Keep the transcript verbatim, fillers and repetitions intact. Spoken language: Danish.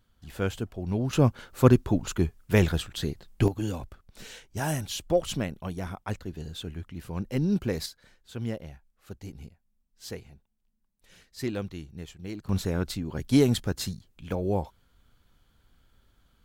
De første prognoser for det polske valgresultat dukkede op. Jeg er en sportsmand, og jeg har aldrig været så lykkelig for en anden plads, som jeg er for den her, sagde han. Selvom det nationalkonservative regeringsparti lover